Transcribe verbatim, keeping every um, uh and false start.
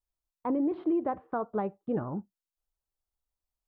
And initially that felt like, you know,